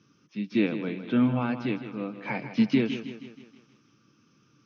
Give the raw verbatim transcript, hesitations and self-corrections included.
棘芥为真花介科凯棘芥属。